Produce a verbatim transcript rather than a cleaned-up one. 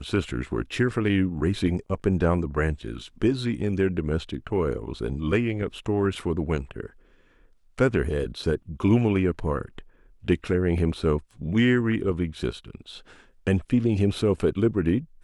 sisters were cheerfully racing up and down the branches, busy in their domestic toils and laying up stores for the winter. Featherhead sat gloomily apart, declaring himself weary of existence, and feeling himself at liberty